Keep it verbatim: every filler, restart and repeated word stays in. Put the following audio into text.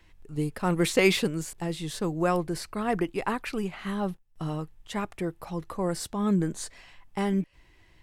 the conversations, as you so well described it. You actually have a chapter called Correspondence, and